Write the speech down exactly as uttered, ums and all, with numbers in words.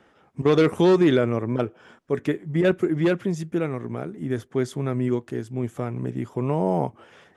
Brotherhood y la normal, porque vi al, vi al principio la normal y después un amigo que es muy fan me dijo, no.